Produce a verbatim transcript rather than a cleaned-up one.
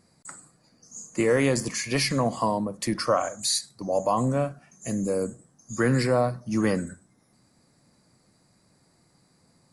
The area is the traditional home of two tribes, the Walbanga and the Brinja Yuin.